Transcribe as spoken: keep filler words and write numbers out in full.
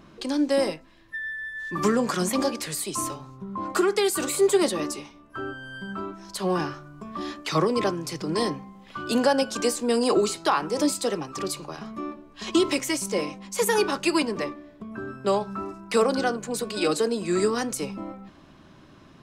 긴 한데 물론 그런 생각이 들 수 있어. 그럴 때일수록 신중해져야지. 정호야, 결혼이라는 제도는 인간의 기대 수명이 오십도 안 되던 시절에 만들어진 거야. 이 백 세 시대에 세상이 바뀌고 있는데 너 결혼이라는 풍속이 여전히 유효한지